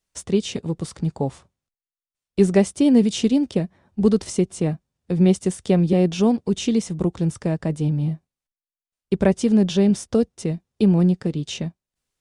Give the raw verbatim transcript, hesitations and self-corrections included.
Встречи выпускников. Из гостей на вечеринке будут все те, вместе с кем я и Джон учились в Бруклинской академии. И противный Джеймс Тотти, и Моника Ричи.